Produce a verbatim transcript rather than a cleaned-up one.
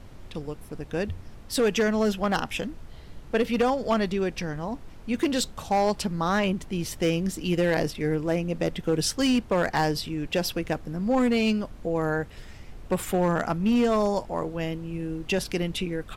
to look for the good. So a journal is one option. But if you don't want to do a journal, you can just call to mind these things either as you're laying in bed to go to sleep, or as you just wake up in the morning, or before a meal, or when you just get into your